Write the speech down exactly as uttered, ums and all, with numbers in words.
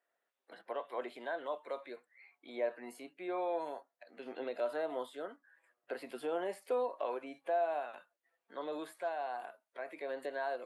pues, pro, original, ¿no? Propio. Y al principio pues, me causaba emoción, pero si te soy honesto, ahorita no me gusta prácticamente nada de lo